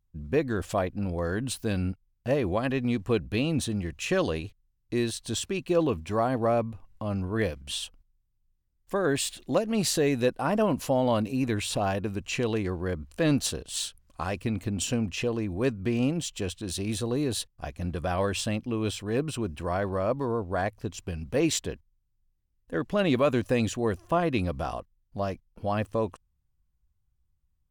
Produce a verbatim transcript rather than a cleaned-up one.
bigger fightin' words than, hey, why didn't you put beans in your chili, is to speak ill of dry rub on ribs. First, let me say that I don't fall on either side of the chili or rib fences. I can consume chili with beans just as easily as I can devour Saint Louis ribs with dry rub or a rack that's been basted. There are plenty of other things worth fighting about, like why folks